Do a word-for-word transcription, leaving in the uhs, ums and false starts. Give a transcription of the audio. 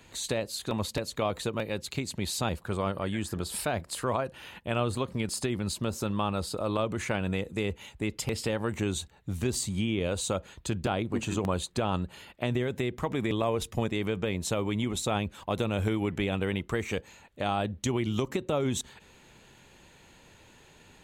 stats, because I'm a stats guy, because it, it keeps me safe, because I, I use them as facts, right? And I was looking at Stephen Smith and Marnus Labuschagne and their, their, their test averages this year, so to date, which is almost done, and they're at their, probably their lowest point they've ever been. So when you were saying, I don't know who would be under any pressure, uh, do we look at those